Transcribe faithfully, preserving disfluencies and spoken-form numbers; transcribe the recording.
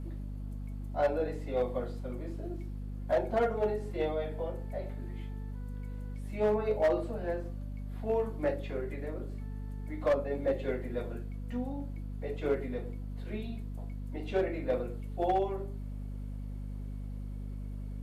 Another is C O I for services, and third one is C O I for acquisition. C O I also has four maturity levels. We call them maturity level two, maturity level three, maturity level four,